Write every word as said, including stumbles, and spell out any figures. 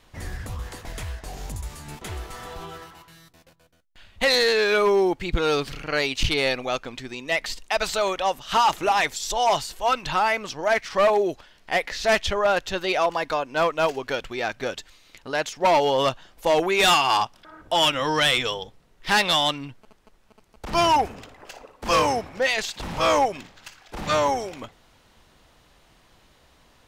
Hello people, Rage here, and welcome to the next episode of Half-Life Source Fun Times Retro, et cetera to the... Oh my god, no, no, we're good, we are good. Let's roll, for we are on a rail. Hang on. Boom! Boom! Missed! Boom! Boom!